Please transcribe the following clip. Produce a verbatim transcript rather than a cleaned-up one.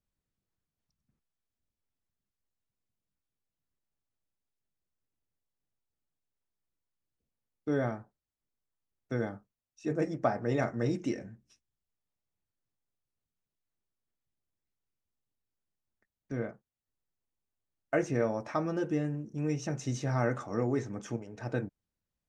对啊，对啊，现在一百没两没点。对啊，而且哦，他们那边因为像齐齐哈尔烤肉为什么出名？它的